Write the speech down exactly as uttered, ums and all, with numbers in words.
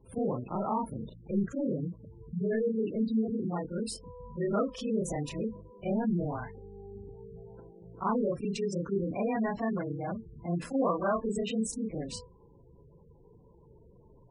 Four are offered, including variably intermittent wipers, remote keyless entry, and more. Audio features include an A M F M radio and four well-positioned speakers.